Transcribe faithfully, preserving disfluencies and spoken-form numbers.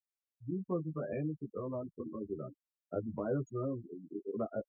Super, super ähnlich mit Irland und Neuseeland. Also beides, ne, oder